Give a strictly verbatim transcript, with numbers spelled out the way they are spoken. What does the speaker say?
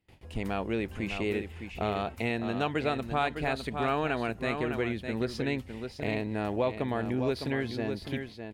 Came out, really appreciate it. Uh, and the numbers uh, on the podcast are growing. I want to thank everybody who's been listening, and uh, welcome our new listeners and keep